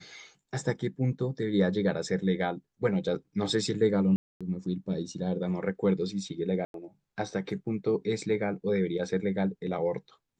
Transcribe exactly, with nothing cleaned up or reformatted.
¿Hasta qué punto debería llegar a ser legal? Bueno, ya no sé si es legal o no, yo me fui del país y la verdad no recuerdo si sigue legal o no. ¿Hasta qué punto es legal o debería ser legal el aborto?